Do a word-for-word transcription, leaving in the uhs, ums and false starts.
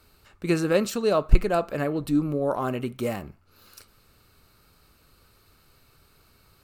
because eventually I'll pick it up and I will do more on it again.